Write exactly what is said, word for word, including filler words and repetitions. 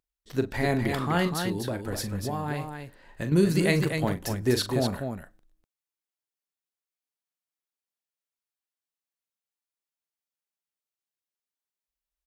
to the Pan Behind tool by pressing Y, and move the anchor point to this corner.